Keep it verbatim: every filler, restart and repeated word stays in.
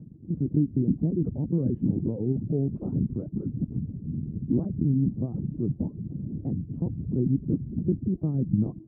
to suit the intended operational role or client preference. Lightning fast response and top speeds of fifty-five knots